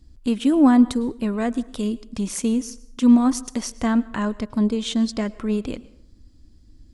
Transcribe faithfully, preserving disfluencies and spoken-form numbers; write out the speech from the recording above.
If you want to eradicate disease, you must stamp out the conditions that breed it.